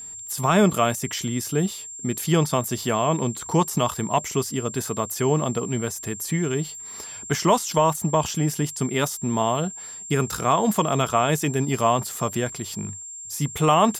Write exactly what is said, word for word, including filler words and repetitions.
zweiunddreißig schließlich, mit vierundzwanzig Jahren und kurz nach dem Abschluss ihrer Dissertation an der Universität Zürich, beschloss Schwarzenbach schließlich zum ersten Mal, ihren Traum von einer Reise in den Iran zu verwirklichen. Sie plant